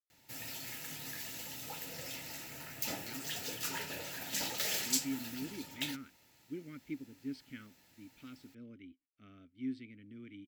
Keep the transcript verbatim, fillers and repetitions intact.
Maybe an annuity, may not. We don't want people to discount the possibility of using an annuity